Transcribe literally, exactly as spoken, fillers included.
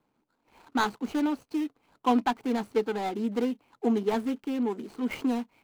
Má zkušenosti, kontakty na světové lídry, umí jazyky, mluví slušně,